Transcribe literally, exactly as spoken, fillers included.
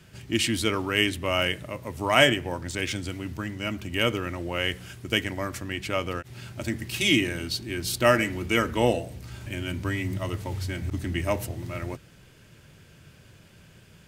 issues that are raised by a, a variety of organizations, and we bring them together in a way that they can learn from each other. I think the key is, is starting with their goal and then bringing other folks in who can be helpful no matter what.